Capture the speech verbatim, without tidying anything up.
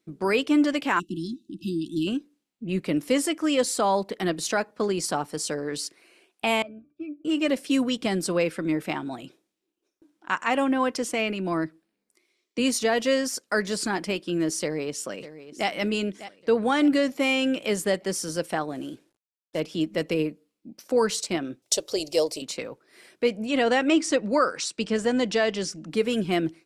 break into the Capitol, apparently. You can physically assault and obstruct police officers, and you get a few weekends away from your family. I, I don't know what to say anymore. These judges are just not taking this seriously. seriously. I mean, the one good thing is that this is a felony that he that they forced him to plead guilty to. But, you know, that makes it worse because then the judge is giving him